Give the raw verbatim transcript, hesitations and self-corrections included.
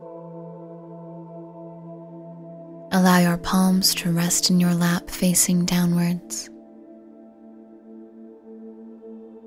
Allow your palms to rest in your lap facing downwards.